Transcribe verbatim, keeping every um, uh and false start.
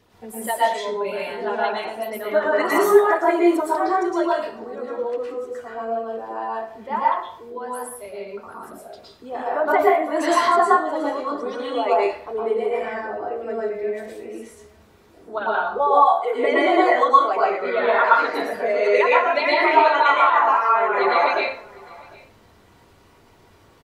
conceptual way. Does that make sense? But, but this is what, like, they sometimes do, like, weird roller coasters kind of like that. That was a concept. Yeah, but then this concept was, like, really, like, I mean, they didn't have, like, really, like, bare face. Wow. Well, it didn't look like they were conscious. They got the bare face, and then they had the eye.